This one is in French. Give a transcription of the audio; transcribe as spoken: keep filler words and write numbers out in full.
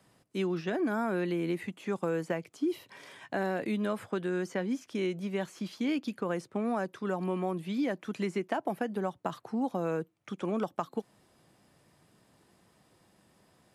et aux jeunes, hein, les, les futurs actifs, euh, une offre de services qui est diversifiée et qui correspond à tous leurs moments de vie, à toutes les étapes en fait de leur parcours, euh, tout au long de leur parcours.